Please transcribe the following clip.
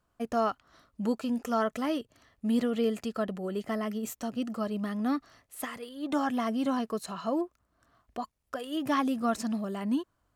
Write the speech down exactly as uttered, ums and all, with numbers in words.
मलाई त बुकिङ क्लर्कलाई मेरो रेल टिकट भोलिका लागि स्थगित गरिमाग्न साह्रै डर लागिरहेको छ हौ। पक्कै गाली गर्छन् होला नि?